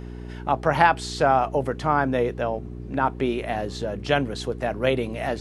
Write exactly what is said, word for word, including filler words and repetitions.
Uh, perhaps uh, over time they, they'll not be as uh, generous with that rating as